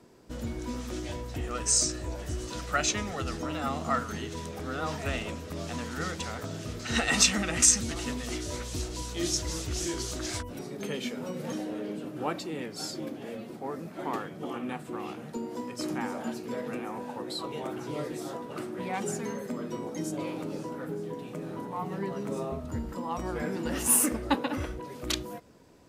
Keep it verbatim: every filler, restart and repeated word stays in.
Okay, it's depression where the renal artery, renal vein, and the ureter enter and exit the kidney. Keisha, what is the important part of a nephron is found in the renal corpuscle? The answer is A. Glomerulus. Glomerulus.